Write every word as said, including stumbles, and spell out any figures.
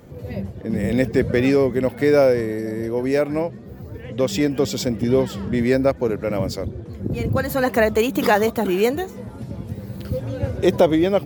en, en este periodo que nos queda de gobierno, doscientas sesenta y dos viviendas por el Plan Avanzar. ¿Y cuáles son las características de estas viviendas? Estas viviendas